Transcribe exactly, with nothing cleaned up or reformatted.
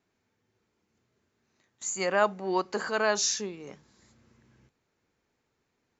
все работы хороши